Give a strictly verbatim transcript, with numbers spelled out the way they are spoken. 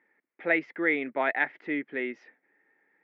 Place green by F two, please.